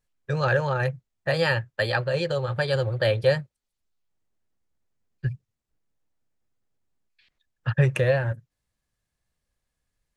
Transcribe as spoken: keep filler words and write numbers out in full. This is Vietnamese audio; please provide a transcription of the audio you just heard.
Đúng rồi, đúng rồi. Thế nha, tại vì ông có ý với tôi mà phải cho tôi mượn tiền chứ. Ok à.